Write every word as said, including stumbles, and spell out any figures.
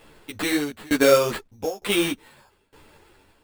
due to those bulky